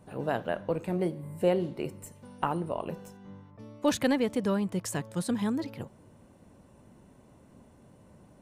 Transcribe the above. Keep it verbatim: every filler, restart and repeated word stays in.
och värre, och det kan bli väldigt allvarligt. Forskarna vet idag inte exakt vad som händer i kroppen.